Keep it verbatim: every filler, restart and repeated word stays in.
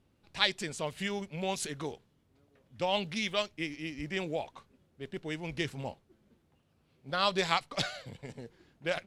tithing some few months ago. Don't give. Don't, it, it, it didn't work. The people even gave more. Now they have, they,